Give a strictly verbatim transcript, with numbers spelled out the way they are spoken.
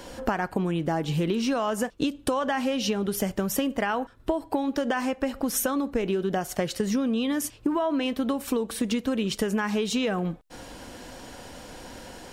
para a comunidade religiosa e toda a região do Sertão Central por conta da repercussão no período das festas juninas e o aumento do fluxo de turistas na região.